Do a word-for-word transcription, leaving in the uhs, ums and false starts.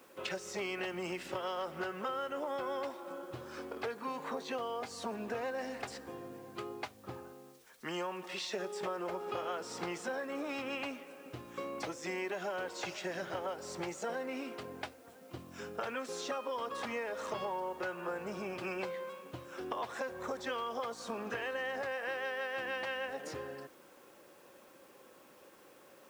کسی نمیفهمه منو، بگو کجاست دلت، میام پیشت منو پس میزنی، تو زیر هرچی که هست میزنی، هنوز شبا توی خواب منی، آخه کجاست دلت.